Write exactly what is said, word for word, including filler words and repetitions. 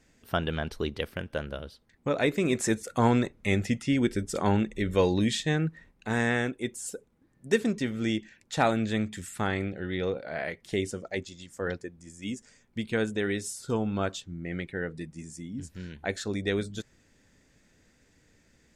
fundamentally different than those? Well, I think it's its own entity with its own evolution, and it's definitively challenging to find a real uh, case of IgG four-related disease because there is so much mimicry of the disease. Mm-hmm. Actually, there was just